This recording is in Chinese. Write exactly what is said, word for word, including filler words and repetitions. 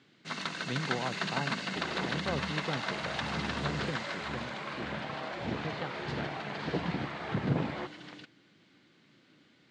民国二十八年，杨肇基撰写的《参政之争》日本，以下出版。